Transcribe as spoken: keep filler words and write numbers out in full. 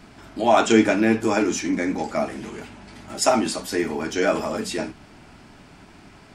我話最近咧都喺度選緊國家領導人，三月十四號係最後一口嘅指引。